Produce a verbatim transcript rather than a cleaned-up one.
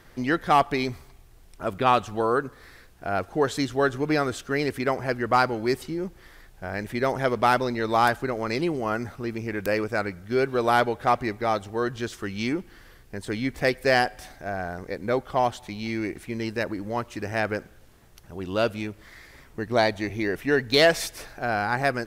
In your copy of God's Word, uh, of course, these words will be on the screen if you don't have your Bible with you. Uh, and if you don't have a Bible in your life, we don't want anyone leaving here today without a good, reliable copy of God's Word just for you. And so you take that uh, at no cost to you. If you need that, we want you to have it. And we love you. We're glad you're here. If you're a guest, uh, I haven't